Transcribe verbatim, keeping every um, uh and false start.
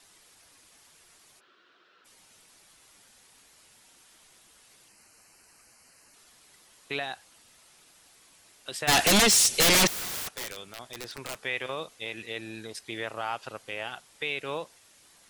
La, o sea, él es, él es rapero, ¿no? Él es un rapero, él, él escribe rap, rapea, pero